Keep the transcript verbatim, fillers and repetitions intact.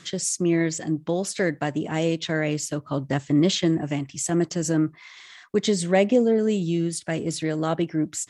smears and bolstered by the I H R A's so-called definition of anti-Semitism, which is regularly used by Israel lobby groups